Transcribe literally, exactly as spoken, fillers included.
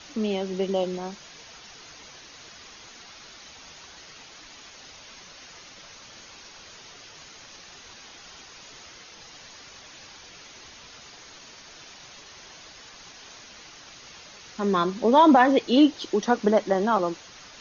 mıyız birilerine? Tamam. O zaman bence ilk uçak biletlerini alalım.